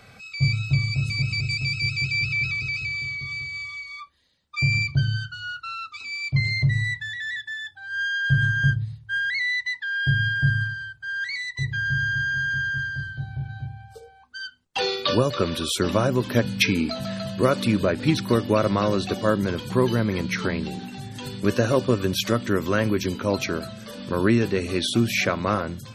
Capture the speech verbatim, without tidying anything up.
Welcome to Survival Kekchi, brought to you by Peace Corps Guatemala's Department of Programming and Training. With the help of Instructor of Language and Culture, Maria de Jesus Shaman,